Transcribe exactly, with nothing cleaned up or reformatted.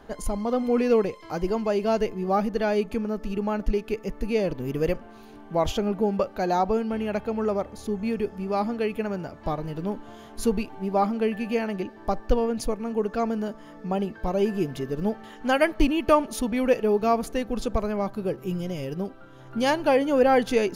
സമ്മതം മൂളിയതോടെ അധികം വൈകാതെ വിവാഹിതരായേക്കുമെന്ന തീരുമാനത്തിലേക്ക് എത്തുകയായിരുന്നു ഇരുവരും. വർഷങ്ങൾക്ക് മുമ്പ് കലാഭവൻ മണി അടക്കമുള്ളവർ സുബി ഒരു വിവാഹം കഴിക്കണമെന്ന് പറഞ്ഞിരുന്നു. സുബി വിവാഹം കഴിക്കുകയാണെങ്കിൽ പത്ത് പവൻ സ്വർണം കൊടുക്കാമെന്ന് മണി പറയുകയും ചെയ്തിരുന്നു. നടൻ ടിനി ടോം സുബിയുടെ രോഗാവസ്ഥയെക്കുറിച്ച് പറഞ്ഞ വാക്കുകൾ ഇങ്ങനെയായിരുന്നു: ഞാൻ കഴിഞ്ഞ ഒരാഴ്ചയായി